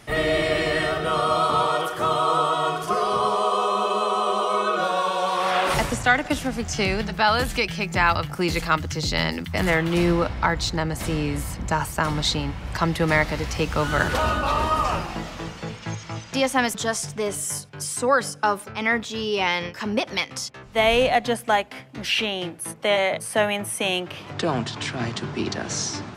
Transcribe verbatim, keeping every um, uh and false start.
At the start of Pitch Perfect two, the Bellas get kicked out of collegiate competition, and their new arch nemesis, Das Sound Machine, come to America to take over. D S M is just this source of energy and commitment. They are just like machines. They're so in sync. Don't try to beat us.